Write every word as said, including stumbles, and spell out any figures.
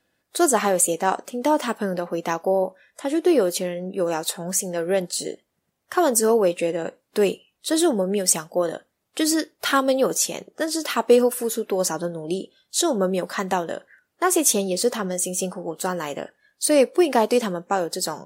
作者还有写到，听到他朋友的回答过后，他就对有钱人有了重新的认知。看完之后我也觉得，对，这是我们没有想过的，就是他们有钱，但是他背后付出多少的努力是我们没有看到的，那些钱也是他们辛辛苦苦赚来的，所以不应该对他们抱有这种